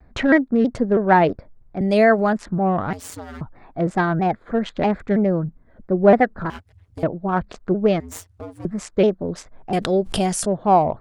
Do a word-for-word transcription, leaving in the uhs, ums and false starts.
turned me to the right, and there once more I saw, as on that first afternoon, the weathercock that watched the winds over the stables at Oldcastle Hall.